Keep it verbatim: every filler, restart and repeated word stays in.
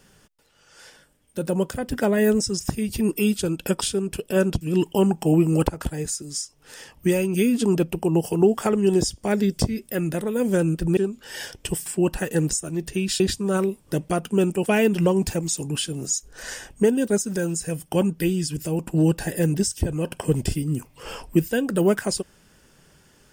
The Democratic Alliance is taking urgent action to end the ongoing water crisis. We are engaging the Tokologo local municipality and the relevant nation to water and sanitation department to find long-term solutions. Many residents have gone days without water and this cannot continue. We thank the workers of